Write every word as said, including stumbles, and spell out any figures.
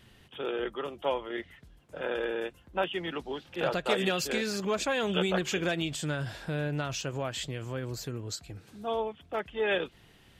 czy gruntowych na ziemi lubuskiej. A takie wnioski się, zgłaszają gminy tak przygraniczne nasze właśnie w województwie lubuskim. No tak jest.